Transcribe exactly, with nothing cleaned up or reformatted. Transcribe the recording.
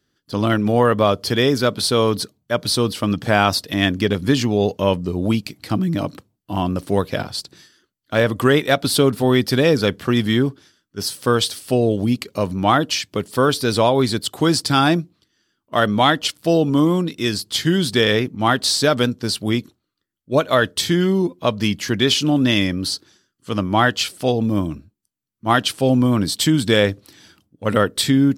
To learn more about today's episodes, episodes from the past, and get a visual of the week coming up on the forecast. I have a great episode for you today as I preview this first full week of March. But first, as always, it's quiz time. Our March full moon is Tuesday, March seventh this week. What are two of the traditional names for the March full moon? March full moon is Tuesday. What are two